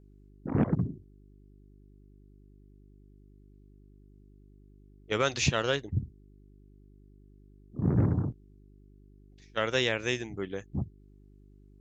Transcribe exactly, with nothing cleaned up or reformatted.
Ya ben dışarıdaydım. Dışarıda yerdeydim böyle.